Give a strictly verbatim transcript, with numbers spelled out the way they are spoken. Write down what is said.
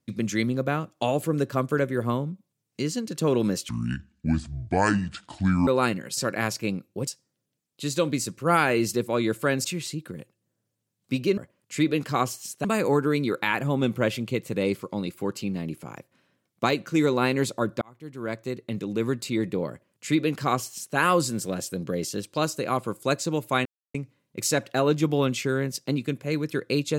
you've been dreaming about, all from the comfort of your home, isn't a total mystery with Byte clear aligners. Start asking, what? Just don't be surprised if all your friends it's your secret. Begin treatment costs by ordering your at-home impression kit today for only fourteen ninety-five. Byte clear aligners are doctor-directed and delivered to your door. Treatment costs thousands less than braces, plus they offer flexible financing, accept eligible insurance, and you can pay with your H S